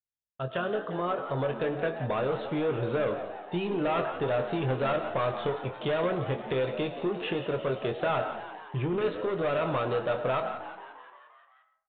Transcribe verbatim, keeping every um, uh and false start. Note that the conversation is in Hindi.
अचानकमार अमरकंटक बायोस्फीयर रिजर्व तीन लाख तिरासी हजार पाँच सौ इक्यावन हेक्टेयर के कुल क्षेत्रफल के साथ यूनेस्को द्वारा मान्यता प्राप्त